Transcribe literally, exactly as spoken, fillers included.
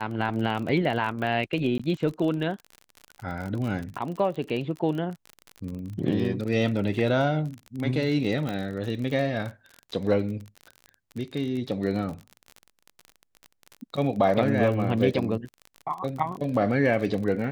làm làm làm ý là làm cái gì với sữa cool nữa. À đúng rồi. Ổng có sự kiện sữa cool đó. Ừ. Ừ. Tụi em tụi này kia đó, mấy ừ. cái ý nghĩa mà rồi thêm mấy cái uh, trồng rừng, biết cái trồng rừng không? Có một bài mới trồng ra rừng, mà hình về như trồng rừng. Có, có, có. có một bài mới ra về trồng rừng á.